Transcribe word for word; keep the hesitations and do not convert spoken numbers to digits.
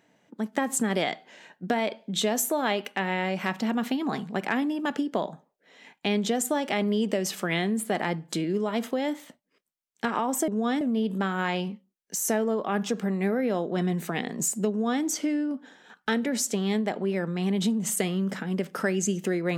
Like, that's not it. But just like I have to have my family, like I need my people. And just like I need those friends that I do life with, I also want to need my solo entrepreneurial women friends, the ones who understand that we are managing the same kind of crazy three-ring